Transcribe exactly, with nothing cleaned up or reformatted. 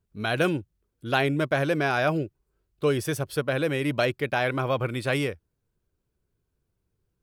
Madam, line میں پہلے میں آیا ہوں، تو اسے سب سے پہلے میری بائیک کے ٹائر میں ہوا بھرنی چاہیے۔